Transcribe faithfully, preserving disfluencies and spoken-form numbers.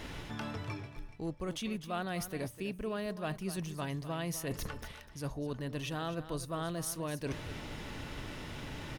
V poročili dvanajstega februarja dva tisoč dvaindvajset zahodne države pozvale svoje države